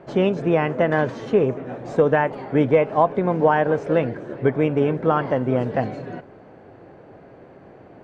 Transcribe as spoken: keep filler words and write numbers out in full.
Change the antenna's shape so that we get optimum wireless link between the implant and the antenna.